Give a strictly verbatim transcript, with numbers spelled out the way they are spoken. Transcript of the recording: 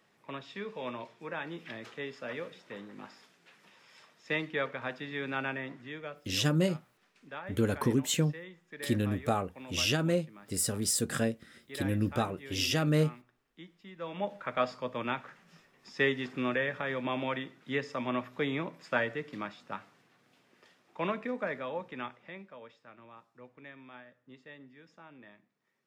この州法の裏に掲載をしています。Jamais de la corruption, qui ne nous parle jamais des services secrets, qui ne nous parle jamais